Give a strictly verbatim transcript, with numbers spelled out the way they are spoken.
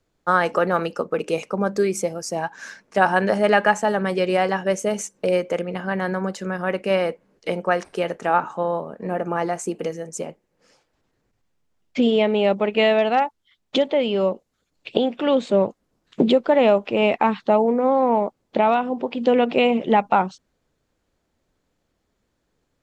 Ah, económico, porque es como tú dices, o sea, trabajando desde la casa la mayoría de las veces eh, terminas ganando mucho mejor que en cualquier trabajo normal así presencial. Sí, amiga, porque de verdad, yo te digo, incluso yo creo que hasta uno trabaja un poquito lo que es la paz.